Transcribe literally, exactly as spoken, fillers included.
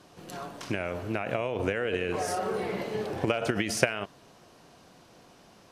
No, not, oh, there it is. Let there be sound.